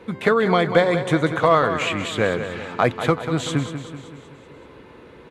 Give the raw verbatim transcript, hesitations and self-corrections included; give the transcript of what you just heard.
"Carry my bag to the car," she said. I took the suit.